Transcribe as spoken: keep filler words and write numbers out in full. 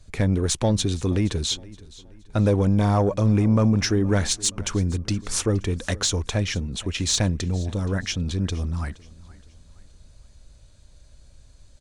came the responses of the leaders, and there were now only momentary rests between the deep-throated exhortations which he sent in all directions into the night.